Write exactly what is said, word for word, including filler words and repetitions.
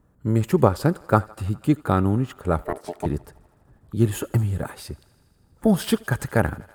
مےٚ چھ باسان کانٛہہ تہ ہیٚکہ قانونٕچ خلاف ورزی کٔرتھ ییٚلہ سہ امیر آسہ۔ پونسہٕ چھ کتھٕ کران۔